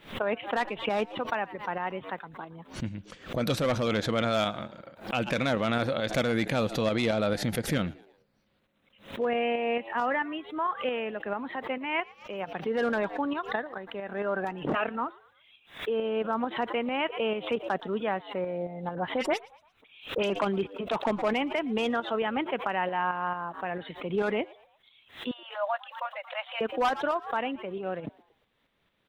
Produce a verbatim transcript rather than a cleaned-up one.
extra que se ha hecho para preparar esta campaña. ¿Cuántos trabajadores se van a alternar? ¿Van a estar dedicados todavía a la desinfección? Pues ahora mismo eh, lo que vamos a tener, eh, a partir del uno de junio, claro, hay que reorganizarnos, eh, vamos a tener eh, seis patrullas eh, en Albacete, eh, con distintos componentes, menos obviamente para, la, para los exteriores, y luego equipos de tres y de cuatro para interiores.